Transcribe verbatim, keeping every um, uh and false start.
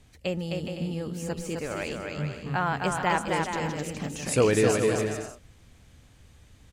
any, any new subsidiary uh, established in this country. So it is. So it is.